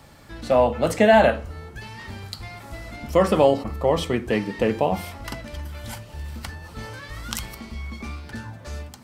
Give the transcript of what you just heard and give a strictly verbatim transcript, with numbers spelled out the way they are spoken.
So let's get at it. First of all, of course, we take the tape off.